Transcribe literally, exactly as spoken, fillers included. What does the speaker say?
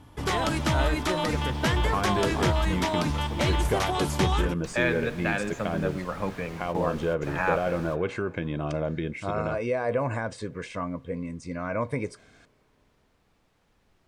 It's got its legitimacy and that it needs that is to something kind that we were hoping have longevity. But I don't know. What's your opinion on it? I'd be interested uh, to know. Yeah, I don't have super strong opinions. You know, I don't think it's